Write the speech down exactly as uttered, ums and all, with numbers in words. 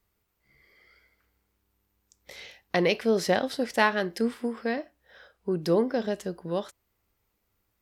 En ik wil zelfs nog daaraan toevoegen, hoe donker het ook wordt,